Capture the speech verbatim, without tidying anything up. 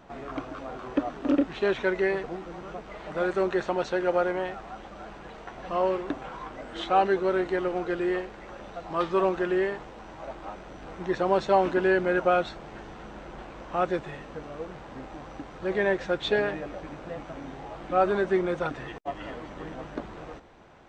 विशेष करके दलितों की समस्या के बारे में और श्रमिक वर्ग के लोगों के लिए, मजदूरों के लिए, उनकी समस्याओं के लिए मेरे पास आते थे, लेकिन एक सच्चे राजनीतिक नेता थे।